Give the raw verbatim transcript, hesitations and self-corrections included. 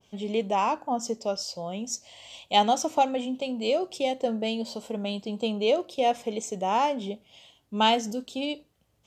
de lidar com as situações, é a nossa forma de entender o que é também o sofrimento, entender o que é a felicidade, mais do que